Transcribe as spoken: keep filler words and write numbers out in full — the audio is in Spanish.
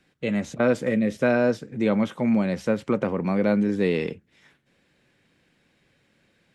En estas, en estas, digamos como en estas plataformas grandes de,